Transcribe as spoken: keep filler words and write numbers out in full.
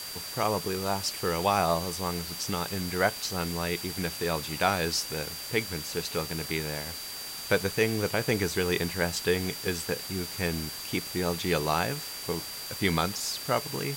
will probably last for a while, as long as it's not in direct sunlight. Even if the algae dies, the pigments are still going to be there. But the thing that I think is really interesting is that you can keep the algae alive for a few months, probably,